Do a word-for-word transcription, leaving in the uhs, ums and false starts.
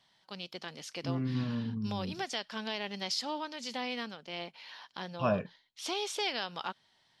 こに行ってたんですけうーど、もうん。今じゃ考えられない昭和の時代なので、あの、はい。先生がもう